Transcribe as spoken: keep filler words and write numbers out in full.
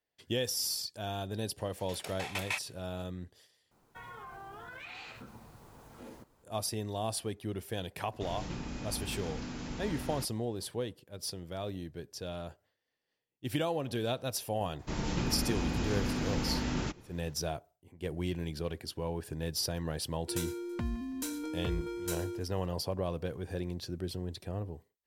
Yes, uh, the Neds profile is great, mate. Um, us in last week, you would have found a couple up, that's for sure. Maybe you find some more this week at some value, but uh, if you don't want to do that, that's fine. But still, you can do everything else with the Neds app. You can get weird and exotic as well with the Neds same race multi. And, you know, there's no one else I'd rather bet with heading into the Brisbane Winter Carnival.